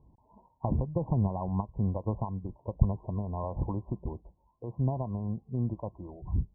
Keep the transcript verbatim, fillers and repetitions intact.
El fet d'assenyalar un màxim de dos àmbits de coneixement a la sol·licitud és merament indicatiu.